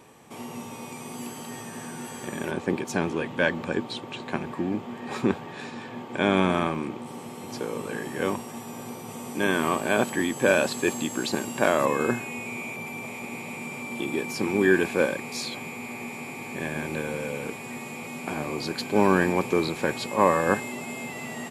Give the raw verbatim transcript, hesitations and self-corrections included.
And I think it sounds like bagpipes, which is kind of cool. um, so there you go. Now, after you pass fifty percent power, you get some weird effects. And uh, I was exploring what those effects are.